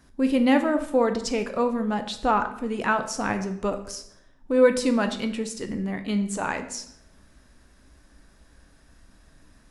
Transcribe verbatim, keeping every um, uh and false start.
We could never afford to take over much thought for the outsides of books. We were too much interested in their insides.